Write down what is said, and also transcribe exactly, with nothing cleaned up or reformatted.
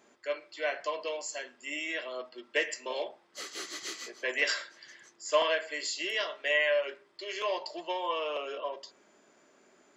comme tu as tendance à le dire un peu bêtement, c'est-à-dire sans réfléchir, mais euh, toujours en trouvant, euh, en